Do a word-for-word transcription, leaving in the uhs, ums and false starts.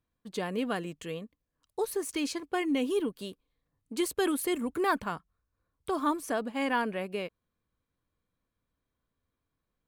جانے والی ٹرین اس اسٹیشن پر نہیں رکی جس پر اسے رکنا تھا تو ہم سب حیران رہ گئے۔